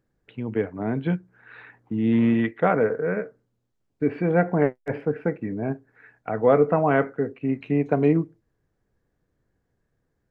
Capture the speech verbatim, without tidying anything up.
aqui em Uberlândia. E, cara, é, você já conhece isso aqui, né? Agora tá uma época aqui que tá meio